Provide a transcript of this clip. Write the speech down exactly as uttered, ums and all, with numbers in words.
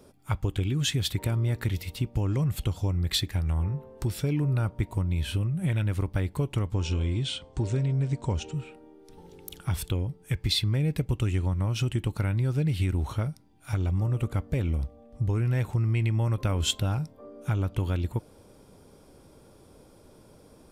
αποτελεί ουσιαστικά μια κριτική πολλών φτωχών Μεξικανών που θέλουν να απεικονίσουν έναν ευρωπαϊκό τρόπο ζωής που δεν είναι δικός τους. Αυτό επισημαίνεται από το γεγονός ότι το κρανίο δεν έχει ρούχα, αλλά μόνο το καπέλο. Μπορεί να έχουν μείνει μόνο τα οστά, αλλά το γαλλικό